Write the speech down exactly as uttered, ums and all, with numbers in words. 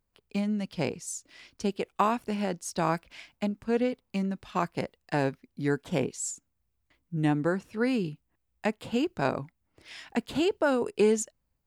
in the case. Take it off the headstock and put it in the pocket of your case. Number three, a capo. A capo is